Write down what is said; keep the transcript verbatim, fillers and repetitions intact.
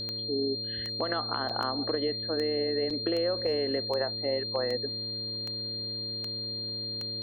su, bueno, a, a un proyecto de, de empleo que le pueda hacer, pues,